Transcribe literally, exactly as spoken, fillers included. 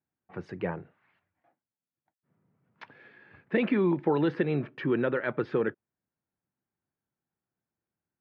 office again. Thank you for listening to another episode of